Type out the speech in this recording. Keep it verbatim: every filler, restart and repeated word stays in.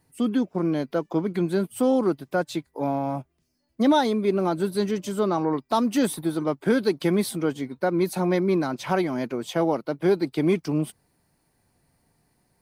sudu kurne ta kobi kimzen soro ta chik 어 니마 임비는 아주 전주 지존나로 담주 시도좀 봐 표도 개미 순로지 다 미창매 미난 차량에도 최고다 표도 개미 중